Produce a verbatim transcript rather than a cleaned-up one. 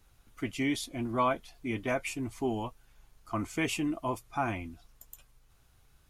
produce and write the adaptation for "Confession of Pain".